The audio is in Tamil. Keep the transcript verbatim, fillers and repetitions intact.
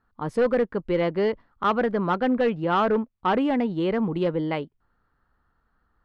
அசோகருக்குப் பிறகு அவரது மகன்கள் யாரும் அரியணை ஏற முடியவில்லை.